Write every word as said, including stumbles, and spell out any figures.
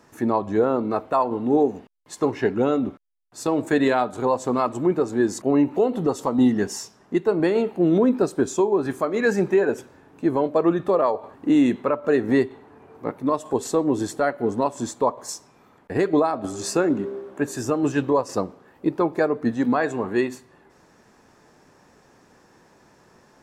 final de ano, Natal, Ano Novo, estão chegando. São feriados relacionados muitas vezes com o encontro das famílias e também com muitas pessoas e famílias inteiras que vão para o litoral. E para prever, para que nós possamos estar com os nossos estoques regulados de sangue, precisamos de doação. Então quero pedir mais uma vez